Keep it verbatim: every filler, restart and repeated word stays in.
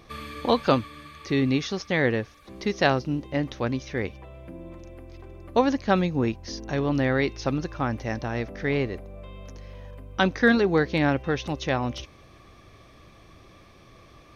Welcome to Nicheless Narrative two thousand twenty-three. Over the coming weeks, I will narrate some of the content I have created. I'm currently working on a personal challenge